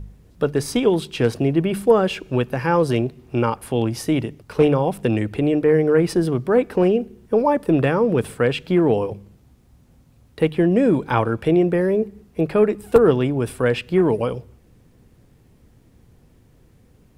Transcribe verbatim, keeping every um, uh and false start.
But the seals just need to be flush with the housing, not fully seated. Clean off the new pinion bearing races with Brake Clean and wipe them down with fresh gear oil. Take your new outer pinion bearing and coat it thoroughly with fresh gear oil.